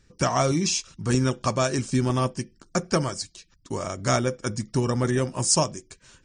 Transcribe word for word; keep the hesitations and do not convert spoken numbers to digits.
التعايش بين القبائل في مناطق التمازج. وقالت الدكتورة مريم الصادق